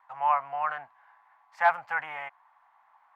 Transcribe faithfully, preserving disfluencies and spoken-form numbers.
Tomorrow morning, seven thirty a m